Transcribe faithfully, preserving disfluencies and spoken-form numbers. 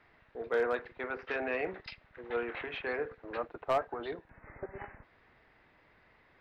Anybody like to give us their name? We really appreciate it. We'd love to talk with you.